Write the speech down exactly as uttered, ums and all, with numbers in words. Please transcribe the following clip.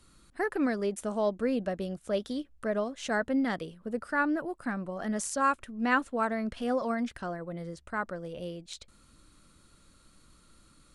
Herkimer leads the whole breed by being flaky, brittle, sharp, and nutty, with a crumb that will crumble and a soft, mouth-watering pale orange color when it is properly aged.